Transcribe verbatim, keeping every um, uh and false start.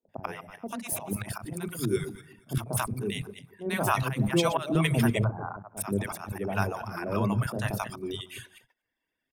ไปข้อที่สองนะครับนั่นก็คือคำศัพท์นั่นเองในภาษาไทยผมเชื่อว่าไม่มีใครมีปัญหาศัพท์ในภาษาไทยเวลาเราอ่านแล้วเราไม่เข้าใจศัพท์นี้